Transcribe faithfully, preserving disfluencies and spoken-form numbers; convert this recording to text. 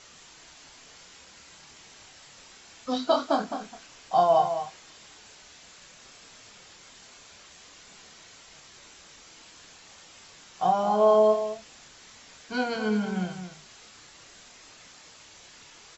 어, 어, 음,